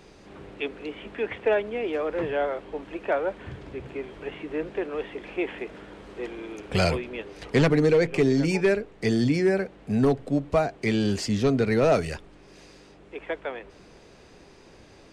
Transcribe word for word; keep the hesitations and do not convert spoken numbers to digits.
en principio extraña y ahora ya complicada, de que el presidente no es el jefe del claro. movimiento. Es la primera vez que el líder, el líder no ocupa el sillón de Rivadavia. Exactamente.